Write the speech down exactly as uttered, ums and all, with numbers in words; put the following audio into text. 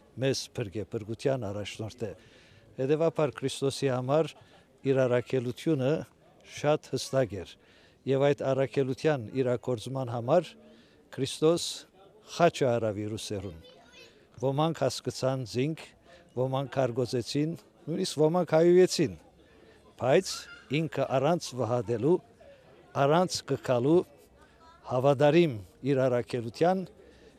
մեզ փրկեպրկության առաջնորդ է։ Հետևաբար Քրիստոսի համար իր առաքելությունը շատ հստակ էր եւ այդ առաքելության իրագործման համար Քրիստոս խաչը արավ Երուսերուն։ Ոմանք հասկացան զինք, ոմանք արգոծեցին, նույնիսկ ոմանք հայույեցին, բայց ինքը առանց վհադելու, առանց կքալու հավատարիմ իր առաքելության